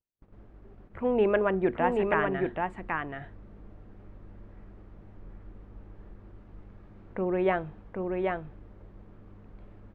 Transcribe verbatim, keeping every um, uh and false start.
พรุ่งนี้มันวันหยุดราชการนะวันหยุดราชการนะรู้หรือยังรู้หรือยัง